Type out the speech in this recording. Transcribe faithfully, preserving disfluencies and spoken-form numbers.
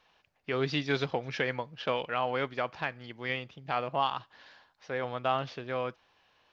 游戏就是洪水猛兽，然后我又比较叛逆，不愿意听他的话，所以我们当时就